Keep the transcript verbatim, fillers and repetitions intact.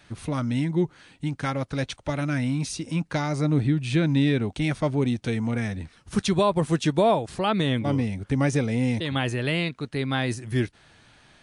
O Flamengo encara o Atlético Paranaense em casa no Rio de Janeiro. Quem é favorito aí, Morelli? Futebol por futebol? Flamengo. Flamengo. Tem mais elenco. Tem mais elenco, tem mais virtude.